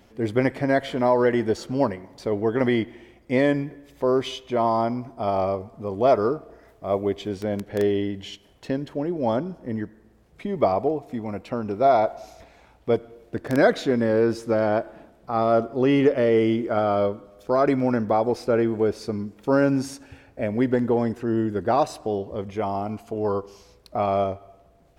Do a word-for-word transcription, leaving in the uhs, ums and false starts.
There's been a connection already this morning. So we're going to be in First John, uh, the letter, uh, which is in page ten twenty-one in your pew Bible, if you want to turn to that. But the connection is that I lead a uh, Friday morning Bible study with some friends, and we've been going through the Gospel of John for uh,